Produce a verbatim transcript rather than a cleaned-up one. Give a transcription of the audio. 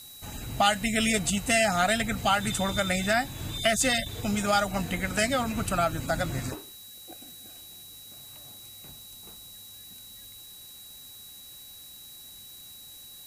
Party के लिए जीते हैं हारे लेकिन पार्टी छोड़कर नहीं जाए, ऐसे उम्मीदवारों को हम टिकट देंगे और उनको चुनाव जिता कर भेजें।